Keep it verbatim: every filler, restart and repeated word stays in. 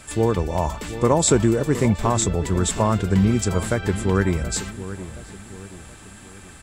Florida law, but also do everything possible to respond to the needs of affected Floridians.